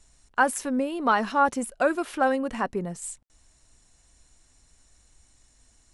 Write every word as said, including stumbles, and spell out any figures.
As for me, my heart is overflowing with happiness.